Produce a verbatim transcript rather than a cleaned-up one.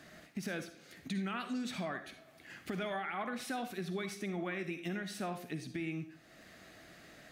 He says, do not lose heart, for though our outer self is wasting away, the inner self is being